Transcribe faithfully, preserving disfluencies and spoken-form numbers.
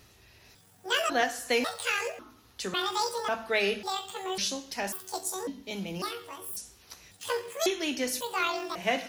Nonetheless, they come to renovate and upgrade their commercial test kitchen in Minneapolis, completely disregarding the head